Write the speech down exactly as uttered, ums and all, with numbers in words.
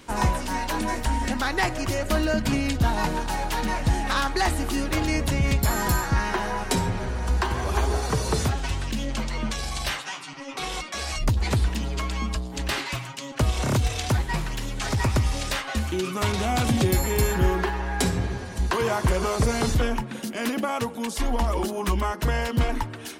My neck is a follow glitter. I'm blessed if you really think. Anybody could see why oh no my man.